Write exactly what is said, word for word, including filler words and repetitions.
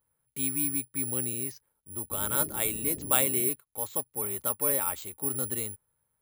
TV विकपी मनीस दुकानांत आयिल्लेच बायलेक कसो पळयता पळय आशेकूर नदरेन.